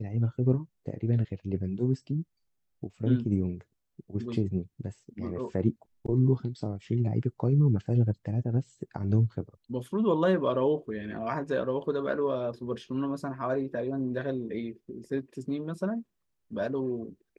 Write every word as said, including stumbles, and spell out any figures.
لعيبه خبره تقريبا غير ليفاندوفسكي وفرانكي امم دي يونج بص وتشيزني، بس يعني الفريق كله خمسة وعشرين لعيب القايمه وما فيهاش غير ثلاثه بس عندهم خبره. المفروض والله يبقى اراوخو، يعني او واحد زي اراوخو ده بقاله في برشلونة مثلا حوالي تقريبا داخل ايه في ست سنين مثلا، بقاله